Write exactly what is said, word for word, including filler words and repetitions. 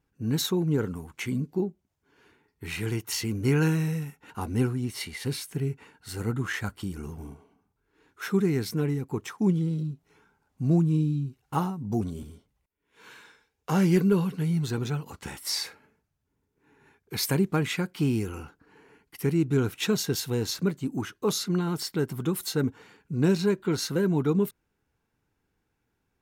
nesouměrnou činku žili tři milé a milující sestry z rodu Šakílů. Všude je znali jako Čchuní, Muní a Buní. A jednoho dne jim zemřel otec. Starý pan Šakíl, který byl v čase své smrti už osmnáct let vdovcem, neřekl svému domovci,